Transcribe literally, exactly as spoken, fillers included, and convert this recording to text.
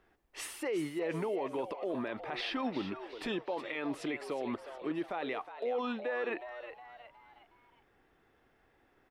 säger något om en person. Typ om ens liksom ungefärliga ålder,